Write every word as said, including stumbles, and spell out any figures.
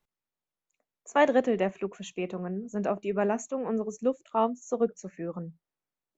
Zwei Drittel der Flugverspätungen sind auf die Überlastung unseres Luftraums zurückzuführen.